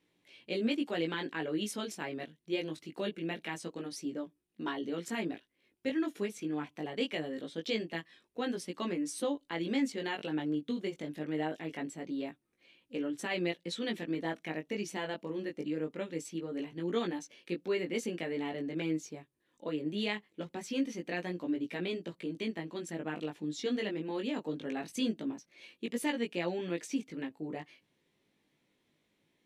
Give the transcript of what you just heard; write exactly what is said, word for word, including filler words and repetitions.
El médico alemán Alois Alzheimer diagnosticó el primer caso conocido, mal de Alzheimer, pero no fue sino hasta la década de los ochenta cuando se comenzó a dimensionar la magnitud de esta enfermedad alcanzaría. El Alzheimer es una enfermedad caracterizada por un deterioro progresivo de las neuronas que puede desencadenar en demencia. Hoy en día, los pacientes se tratan con medicamentos que intentan conservar la función de la memoria o controlar síntomas, y a pesar de que aún no existe una cura,